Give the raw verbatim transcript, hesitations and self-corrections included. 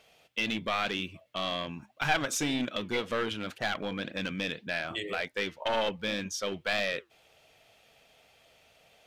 anybody. Um, I haven't seen a good version of Catwoman in a minute now. Yeah. Like they've all been so bad.